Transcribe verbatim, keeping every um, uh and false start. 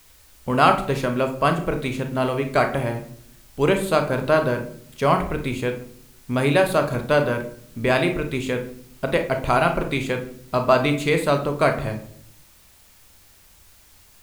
ਉਣਾਹਠ ਦਸ਼ਮਲਵ ਪੰਜ ਪ੍ਰਤੀਸ਼ਤ ਨਾਲੋਂ ਵੀ ਘੱਟ ਹੈ। ਪੁਰਸ਼ ਸਾਖਰਤਾ ਦਰ ਚੋਂਹਠ ਪ੍ਰਤੀਸ਼ਤ, ਮਹਿਲਾ ਸਾਖਰਤਾ ਦਰ ਬਿਆਲੀ ਪ੍ਰਤੀਸ਼ਤ ਅਤੇ ਅਠਾਰਾਂ ਪ੍ਰਤੀਸ਼ਤ ਆਬਾਦੀ ਛੇ ਸਾਲ ਤੋਂ ਘੱਟ ਹੈ।